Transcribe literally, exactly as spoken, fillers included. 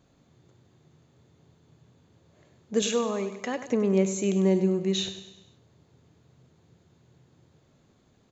джой как ты меня сильно любишь